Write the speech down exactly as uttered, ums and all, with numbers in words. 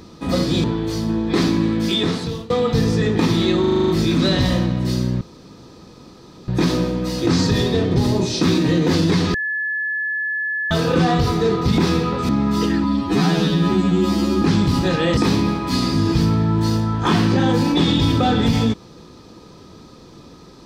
Io sono l'esempio vivente che se ne può uscire a renderti all'indifferenza, ai cannibali.